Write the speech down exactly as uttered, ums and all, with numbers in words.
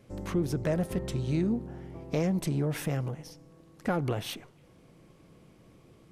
proves a benefit to you and to your families. God bless you.